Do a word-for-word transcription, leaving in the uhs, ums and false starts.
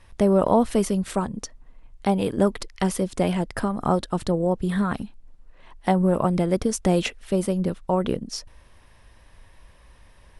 They were all facing front, and it looked as if they had come out of the wall behind, and were on the little stage facing the audience.